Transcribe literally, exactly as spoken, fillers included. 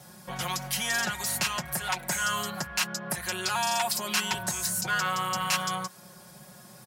I'm a king, I go stop till I'm crowned. Take a laugh for me to smile.